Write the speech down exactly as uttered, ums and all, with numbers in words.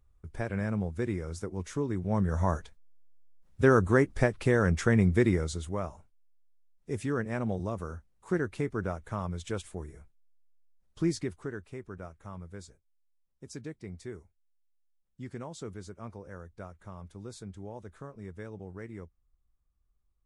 Pet and animal videos that will truly warm your heart. There are great pet care and training videos as well. If you're an animal lover, critter caper dot com is just for you. Please give critter caper dot com a visit. It's addicting too. You can also visit uncle eric dot com to listen to all the currently available radio